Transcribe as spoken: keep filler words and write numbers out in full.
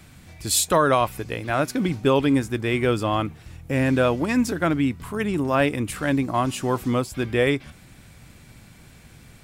to start off the day. Now that's going to be building as the day goes on, and uh, winds are going to be pretty light and trending onshore for most of the day.